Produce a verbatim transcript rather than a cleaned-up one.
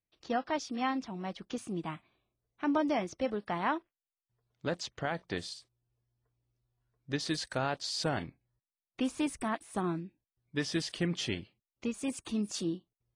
기억하시면 정말 좋겠습니다. 한 번 더 연습해 볼까요? Let's practice. This is God's son. This is God's son. This is kimchi. This is kimchi.